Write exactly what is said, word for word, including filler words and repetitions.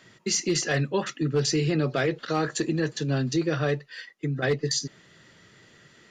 Dies ist ein oft übersehener Beitrag zur internationalen Sicherheit im weitesten Sinne.